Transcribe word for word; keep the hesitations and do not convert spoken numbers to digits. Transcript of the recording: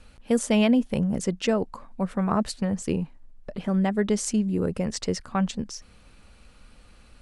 He'll say anything as a joke or from obstinacy, but he'll never deceive you against his conscience.